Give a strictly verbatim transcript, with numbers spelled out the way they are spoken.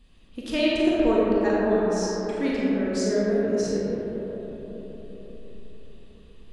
He came to the point at once, greeting her ceremoniously.